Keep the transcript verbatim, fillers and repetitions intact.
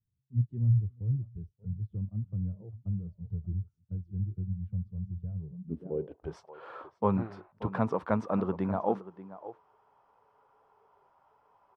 mit jemandem befreundet bist, dann bist du am Anfang ja auch anders unterwegs, als wenn du irgendwie schon zwanzig Jahre befreundet bist. Und du kannst auf ganz andere Dinge auf